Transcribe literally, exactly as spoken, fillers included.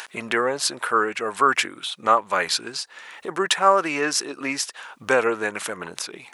Endurance and courage are virtues, not vices, and brutality is, at least, better than effeminacy.